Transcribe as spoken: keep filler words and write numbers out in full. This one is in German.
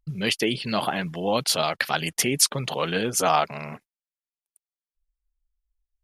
Möchte ich noch ein Wort zur Qualitätskontrolle sagen.